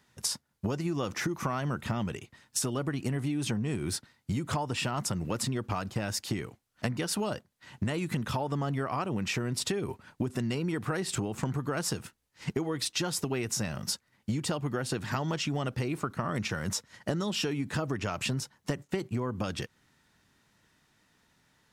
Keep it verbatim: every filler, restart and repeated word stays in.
Whether you love true crime or comedy, celebrity interviews or news, you call the shots on what's in your podcast queue. And guess what? Now you can call them on your auto insurance too, with the Name Your Price tool from Progressive. It works just the way it sounds. You tell Progressive how much you want to pay for car insurance, and they'll show you coverage options that fit your budget.